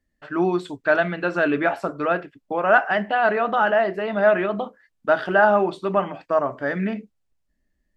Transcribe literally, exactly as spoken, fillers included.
فلوس والكلام من ده زي اللي بيحصل دلوقتي في الكوره. لا، انت رياضه على زي ما هي رياضه، باخلاقها واسلوبها المحترم، فاهمني؟